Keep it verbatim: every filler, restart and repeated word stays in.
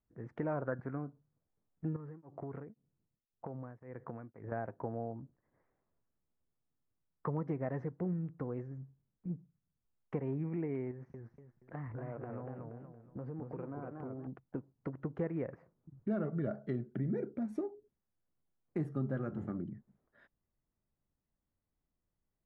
Es que la verdad yo no, no se me ocurre cómo hacer, cómo empezar, cómo, cómo llegar a ese punto. Es increíble, es, es- es- ah, la verdad no, no, no se me ocurre nada. ¿Tú, tú, tú, tú qué harías? Claro, mira, el primer paso es contarle a tu familia.